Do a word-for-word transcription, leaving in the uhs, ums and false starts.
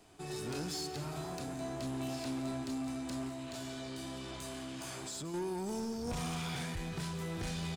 the stars. So why